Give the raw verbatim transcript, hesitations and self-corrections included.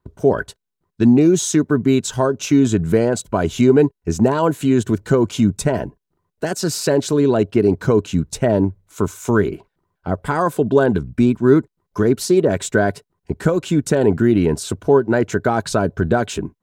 Report. The new SuperBeets Heart Chews Advanced by Human is now infused with Co Q ten. That's essentially like getting Co Q ten for free. Our powerful blend of beetroot, grapeseed extract, and Co Q ten ingredients support nitric oxide production,